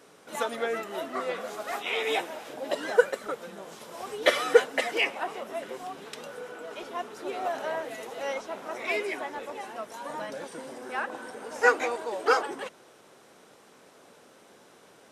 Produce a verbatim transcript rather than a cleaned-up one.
Ça niet mee. Ich habe hier, äh, ich habe was in seiner Box gehabt. Ja?